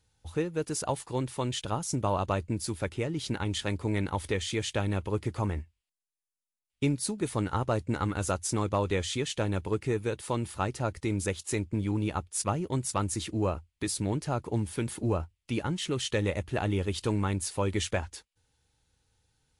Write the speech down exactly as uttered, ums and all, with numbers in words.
Woche wird es aufgrund von Straßenbauarbeiten zu verkehrlichen Einschränkungen auf der Schiersteiner Brücke kommen. Im Zuge von Arbeiten am Ersatzneubau der Schiersteiner Brücke wird von Freitag, dem sechzehnten Juni ab zweiundzwanzig Uhr bis Montag um fünf Uhr die Anschlussstelle Eppelallee Richtung Mainz voll gesperrt.